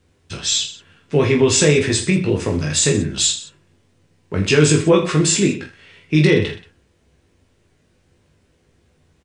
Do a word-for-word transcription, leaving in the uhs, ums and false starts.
us, for he will save his people from their sins." When Joseph woke from sleep, he did